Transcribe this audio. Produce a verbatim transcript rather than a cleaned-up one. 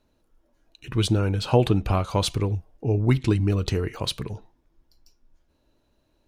It was known as Holton Park Hospital or Wheatley Military Hospital.